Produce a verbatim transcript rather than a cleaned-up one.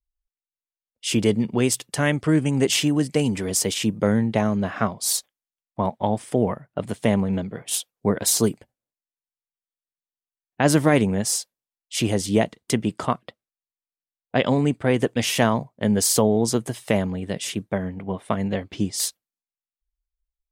She didn't waste time proving that she was dangerous as she burned down the house, while all four of the family members were asleep. As of writing this, she has yet to be caught. I only pray that Michelle and the souls of the family that she burned will find their peace.